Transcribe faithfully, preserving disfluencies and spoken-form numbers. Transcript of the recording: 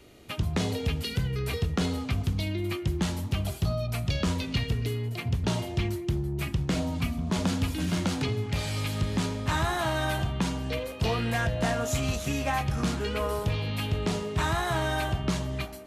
楽しい日が来るの、ああ